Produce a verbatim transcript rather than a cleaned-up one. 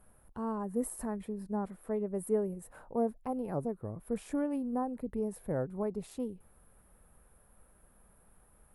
Ah, this time she was not afraid of Azilia's or of any other girl, for surely none could be as fair and white as she.